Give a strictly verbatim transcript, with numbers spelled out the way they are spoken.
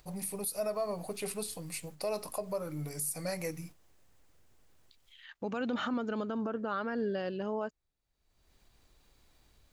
خد الفلوس، انا بقى ما باخدش فلوس فمش مضطر اتقبل ال- السماجة دي. وبرضه محمد رمضان برضه عمل اللي هو